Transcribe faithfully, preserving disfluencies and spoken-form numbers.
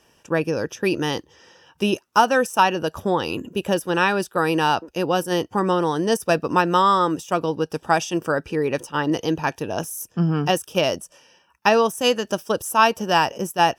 regular treatment. The other side of the coin, because when I was growing up, it wasn't hormonal in this way, but my mom struggled with depression for a period of time that impacted us mm-hmm. as kids. I will say that the flip side to that is that